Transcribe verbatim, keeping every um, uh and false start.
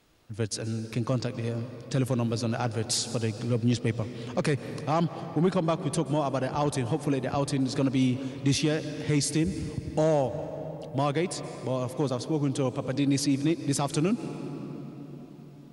adverts, and can contact the telephone numbers on the adverts for the Globe newspaper. Okay, um, when we come back, we talk more about the outing. Hopefully the outing is going to be this year, Hastings or Margate. But of course, I've spoken to Papa Dean this evening, this afternoon.